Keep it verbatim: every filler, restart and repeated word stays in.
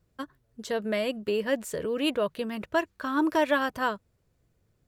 जब मैं एक बेहद ज़रूरी डॉक्यूमेंट पर काम कर रहा था।